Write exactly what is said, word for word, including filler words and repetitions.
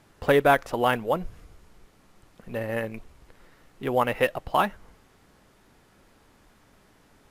playback to line one, and then you'll want to hit apply.